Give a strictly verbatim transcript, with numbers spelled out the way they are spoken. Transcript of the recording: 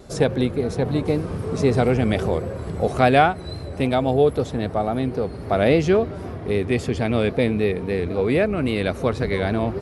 se, aplique, se apliquen y se desarrollen mejor. Ojalá tengamos votos en el Parlamento para ello, eh, de eso ya no depende del gobierno ni de la fuerza que ganó